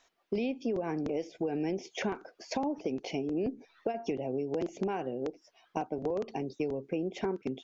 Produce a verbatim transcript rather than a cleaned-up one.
Lithuania's women's track cycling team regularly wins medals at the World and European Championships.